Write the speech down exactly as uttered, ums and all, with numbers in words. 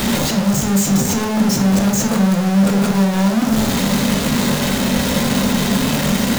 Muchas veces insistió en presentarse como el único criminal.